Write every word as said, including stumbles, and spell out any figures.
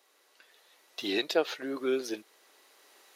Die Hinterflügel sind